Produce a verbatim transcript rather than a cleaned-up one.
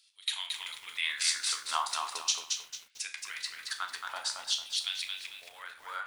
We can't come up with the innocence of not not to the great expanded personal expanding more as it were.